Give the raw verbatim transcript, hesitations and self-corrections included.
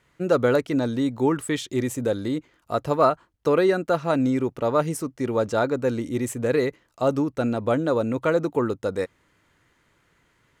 ಮಂದ ಬೆಳಕಿನಲ್ಲಿ gold fish ಇರಿಸಿದಲ್ಲಿ ಅಥವಾ ತೊರೆಯಂತಹ ನೀರು ಪ್ರವಹಿಸುತ್ತಿರುವ ಜಾಗದಲ್ಲಿ ಇರಿಸಿದರೆ ಅದು ತನ್ನ ಬಣ್ಣವನ್ನು ಕಳೆದುಕೊಳ್ಳುತ್ತದೆ.